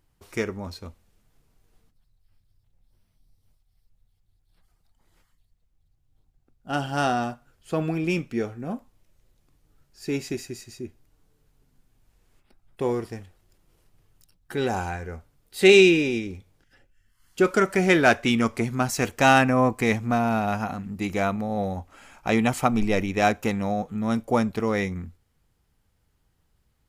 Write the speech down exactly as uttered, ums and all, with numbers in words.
Qué hermoso. Ajá, son muy limpios, ¿no? Sí, sí, sí, sí, sí. Todo orden. Claro. Sí. Yo creo que es el latino, que es más cercano, que es más, digamos, hay una familiaridad que no, no encuentro en...